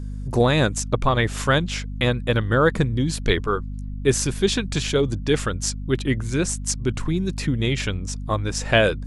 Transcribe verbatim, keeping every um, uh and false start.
glance upon a French and an American newspaper is sufficient to show the difference which exists between the two nations on this head.